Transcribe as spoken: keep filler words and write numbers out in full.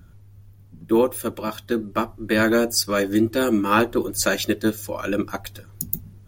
Dort verbrachte Babberger zwei Winter, malte und zeichnete vor allem Akte.